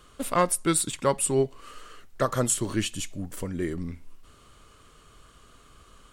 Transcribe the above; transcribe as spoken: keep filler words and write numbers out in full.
Arzt bist, ich glaube so, da kannst du richtig gut von leben.